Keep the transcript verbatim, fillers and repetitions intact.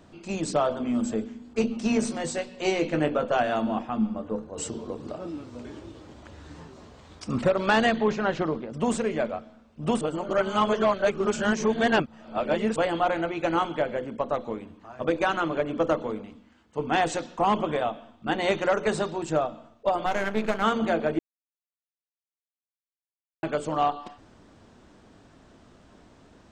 इक्कीस आदमियों से, इक्कीस में से एक ने बताया मोहम्मद रसूलुल्लाह। फिर मैंने पूछना शुरू किया दूसरी जगह, भाई हमारे नबी का नाम क्या? जी पता कोई नहीं। अबे क्या नाम है? जी पता कोई नहीं। तो मैं ऐसे कांप गया। मैंने एक लड़के से पूछा, वो हमारे नबी का नाम क्या? जी सुना